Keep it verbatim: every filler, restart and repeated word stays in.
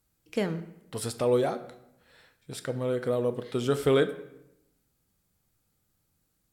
Kým? To se stalo jak? Že z Kamelie Královna, protože Filip